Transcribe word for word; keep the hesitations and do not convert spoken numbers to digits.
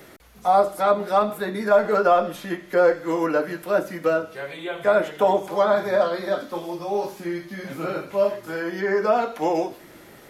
Astram, Gram, Fémina, Godam, Chic, Go, la ville principale. Cache ton poing derrière ton dos si tu ne veux pas payer d'impôts.